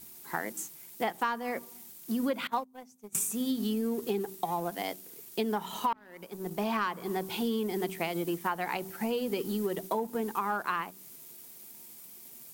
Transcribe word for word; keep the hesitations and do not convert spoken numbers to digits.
hearts. That, Father, you would help us to see you in all of it, in the hard, in the bad, in the pain, in the tragedy. Father, I pray that you would open our eyes